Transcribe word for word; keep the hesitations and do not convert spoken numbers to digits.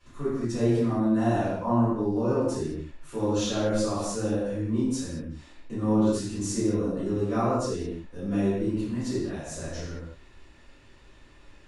quickly taking on an air of honourable loyalty for the sheriff's officer who meets him in order to conceal an illegality that may have been committed, et cetera.